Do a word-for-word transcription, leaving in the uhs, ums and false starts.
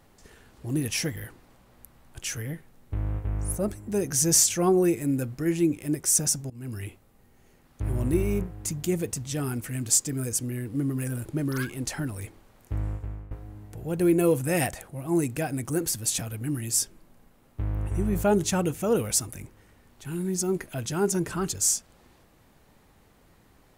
We'll need a trigger. A trigger? Something that exists strongly in the bridging inaccessible memory. And we'll need to give it to John for him to stimulate some memory, memory internally. But what do we know of that? We're only gotten a glimpse of his childhood memories. Maybe we found a childhood photo or something. John is un uh, John's unconscious.